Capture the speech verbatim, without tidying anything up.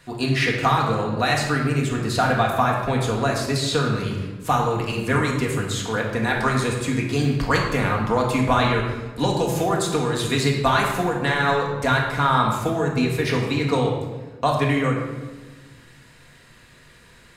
in Chicago, last three meetings were decided by five points or less. This certainly followed a very different script, and that brings us to the game breakdown brought to you by your local Ford stores. Visit buy ford now dot com. Ford, the official vehicle of the New York